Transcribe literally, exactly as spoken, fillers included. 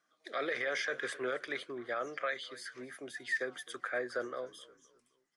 Alle Herrscher des nördlichen Yan-Reiches riefen sich selbst zu Kaisern aus.